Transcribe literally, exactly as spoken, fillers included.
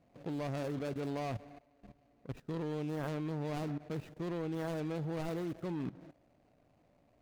اتقوا الله عباد الله واشكروا نعمه واشكروا نعمه عليكم